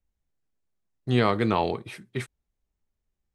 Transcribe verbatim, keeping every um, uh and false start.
Ja, genau. Ich ich